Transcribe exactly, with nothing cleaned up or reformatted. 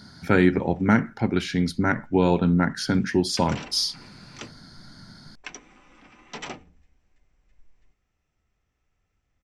in favour of Mac Publishing's Macworld and Mac Central sites.